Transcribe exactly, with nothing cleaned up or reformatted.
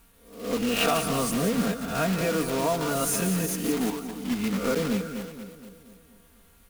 Одночасно з ними Ганді розвивав ненасильницький рух, і він переміг.